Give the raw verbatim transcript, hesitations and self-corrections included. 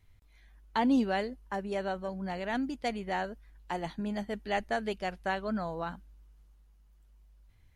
Aníbal había dado una gran vitalidad a las minas de plata de Cartago Nova.